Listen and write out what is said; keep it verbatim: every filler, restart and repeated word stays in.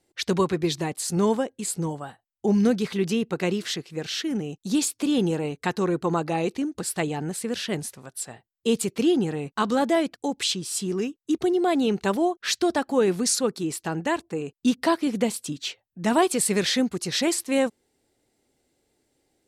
чтобы побеждать снова и снова. У многих людей, покоривших вершины, есть тренеры, которые помогают им постоянно совершенствоваться. Эти тренеры обладают общей силой и пониманием того, что такое высокие стандарты и как их достичь. Давайте совершим путешествие